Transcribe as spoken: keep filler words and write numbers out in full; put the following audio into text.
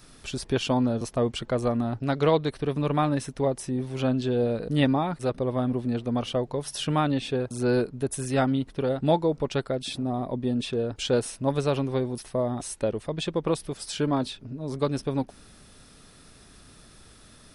przyspieszone, zostały przekazane nagrody, które w normalnej sytuacji w urzędzie nie ma. Zaapelowałem również do marszałka o wstrzymanie się z decyzjami, które mogą poczekać na objęcie przez nowy zarząd województwa sterów, aby się po prostu wstrzymać no, zgodnie z pewną